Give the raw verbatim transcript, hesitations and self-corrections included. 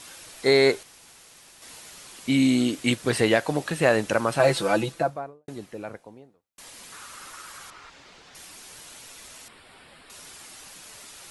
Eh, y, y pues ella como que se adentra más a eso. Alita Battle Angel, te la recomiendo.